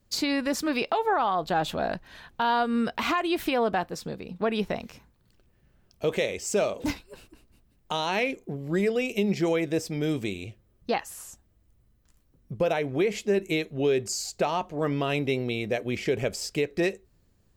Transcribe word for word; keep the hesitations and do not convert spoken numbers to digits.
to this movie. Overall, Joshua, um, how do you feel about this movie? What do you think? Okay, so I really enjoy this movie. Yes. But I wish that it would stop reminding me that we should have skipped it